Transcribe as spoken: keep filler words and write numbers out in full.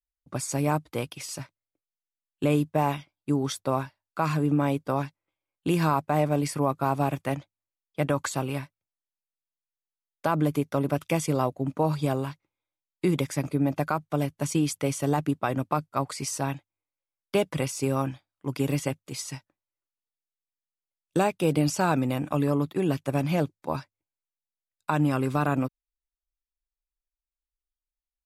kaupassa ja apteekissa. Leipää, juustoa, kahvimaitoa, lihaa päivällisruokaa varten ja doksalia. Tabletit olivat käsilaukun pohjalla, yhdeksänkymmentä kappaletta siisteissä läpipainopakkauksissaan. Depressioon, luki reseptissä. Lääkkeiden saaminen oli ollut yllättävän helppoa. Anja oli varannut